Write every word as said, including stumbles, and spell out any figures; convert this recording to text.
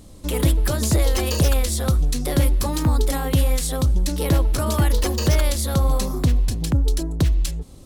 Qué rico se ve eso, te ves como travieso. Quiero probar tu beso.